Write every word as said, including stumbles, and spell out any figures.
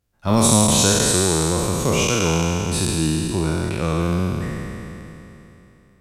Han var sex år första gången i sitt liv på väg över en